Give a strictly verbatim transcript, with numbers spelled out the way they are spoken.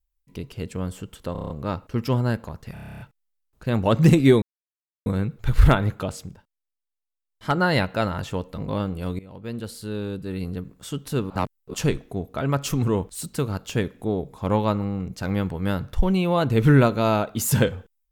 개조한 수트던가 둘 중 하나일 것 같아요. 그냥 먼데 기용은 백 퍼센트 아닐 것 같습니다. 하나 약간 아쉬웠던 건 여기 어벤져스들이 이제 수트 갇혀 있고 깔맞춤으로 수트 갇혀 있고 걸어가는 장면 보면 토니와 네뷸라가 있어요.